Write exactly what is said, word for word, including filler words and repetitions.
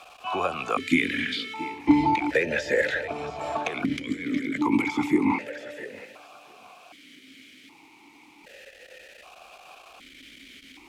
Cuando quieras. Cadena Ser. El poder de la conversación.